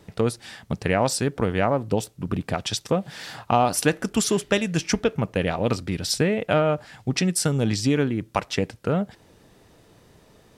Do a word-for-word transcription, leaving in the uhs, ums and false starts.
Тоест материала се проявява в доста добри качества. А, след като са успели да счупят материала, разбира се, а, учените са анализирали парчетата